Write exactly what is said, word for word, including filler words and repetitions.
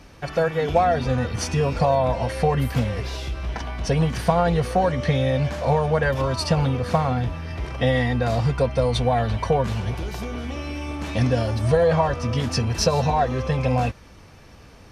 thirty-eight wires in it, it's still called a forty pin. So you need to find your forty pin or whatever it's telling you to find and uh, hook up those wires accordingly. And uh, it's very hard to get to. It's so hard, you're thinking like,